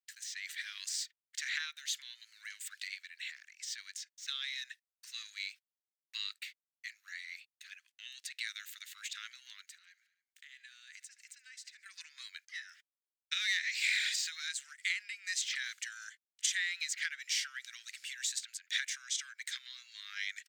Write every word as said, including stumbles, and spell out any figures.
to the safe house to have their small memorial for David and Hattie. So it's Zion, Chloe, Buck, and Ray kind of all together for the first time in a long time. And uh, it's, a, it's a nice, tender little moment. Yeah. Okay, so as we're ending this chapter, Chang is kind of ensuring that all the computer systems in Petra are starting to come online.